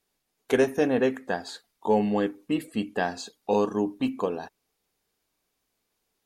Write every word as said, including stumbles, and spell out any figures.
Crecen erectas, como epífitas o rupícolas.